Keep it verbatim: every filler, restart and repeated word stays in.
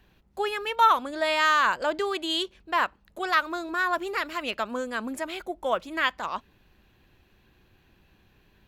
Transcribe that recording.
กูยังไม่บอกมึงเลยอ่ะแล้วดูดิแบบกูรักมึงมากแล้วพี่นัททำอย่างกับมึงอ่ะมึงจะไม่ให้กูโกรธพี่นัทเหรอ